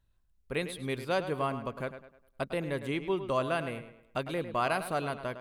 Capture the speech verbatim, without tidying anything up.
Prince Mirza ਜਵਾਨ Bakht ਅਤੇ ਨਜੀਬ ਉਲ ਦੌਲਾ ਨੇ ਅਗਲੇ ਬਾਰਾਂ ਸਾਲਾਂ ਤੱਕ